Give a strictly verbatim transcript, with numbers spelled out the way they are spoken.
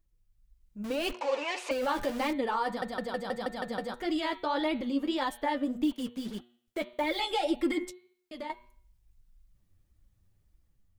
में कूरियर सेवा कन्नै नराज आं करियै तौले डलीवरी आस्तै विनती कीती ही ते पैह्लें गै इक दिन